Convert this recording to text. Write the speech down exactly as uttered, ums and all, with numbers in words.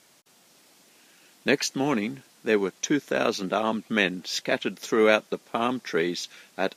Next morning there were two thousand armed men scattered throughout the palm trees at